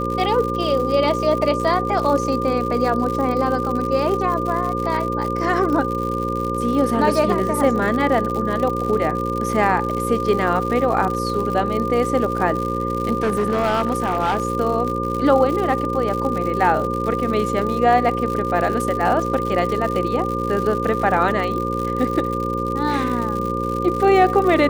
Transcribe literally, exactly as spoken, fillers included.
creo que hubiera sido estresante, o si te pedía mucho helado, como que ella va, calma, calma. Sí, o sea, no los fines de semana eran una locura. O sea, se llenaba pero absurdamente ese local. Entonces no dábamos abasto. Lo bueno era que podía comer helado, porque me hice amiga de la que prepara los helados, porque era gelatería, entonces los preparaban ahí. Ah. Y podía comer